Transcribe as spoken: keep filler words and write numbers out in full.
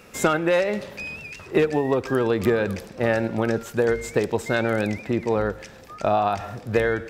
Sunday, it will look really good. And when it's there at Staples Center and people are uh, there